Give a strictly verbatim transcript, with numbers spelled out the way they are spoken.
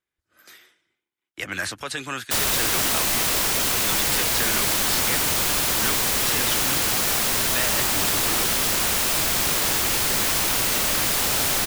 Jamen altså, prøv at tænke på, når du skal til at betale luftafgift. Når du skal til at betale luftskat. Luft til at skyde. Hvad er kursen på luft?